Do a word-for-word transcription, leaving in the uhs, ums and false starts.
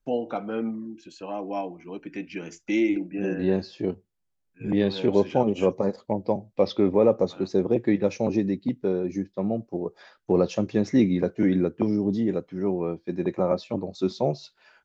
fond, quand même, ce sera waouh, j'aurais peut-être dû rester, ou bien, Bien sûr. euh, Bien ouais, sûr, au ce genre fond, de il ne va pas choses. être content. Parce que voilà, parce que Voilà. c'est vrai qu'il a changé d'équipe euh, justement pour, pour la Champions League. Il a, tu- il l'a toujours dit, il a toujours euh, fait des déclarations dans ce sens